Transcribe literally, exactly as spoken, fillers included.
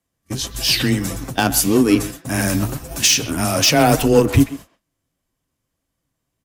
streaming. Absolutely. And sh- uh, shout out to all the people